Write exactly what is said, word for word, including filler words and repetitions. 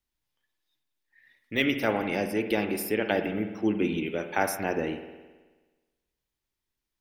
نمیتوانی از یک گنگستر قدیمی پول بگیری و پس ندهی.